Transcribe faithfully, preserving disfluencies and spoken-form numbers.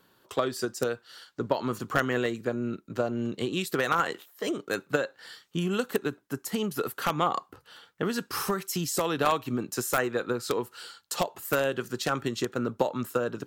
closer to the bottom of the Premier League than than it used to be. And I think that, that you look at the, the teams that have come up, there is a pretty solid argument to say that the sort of top third of the Championship and the bottom third of the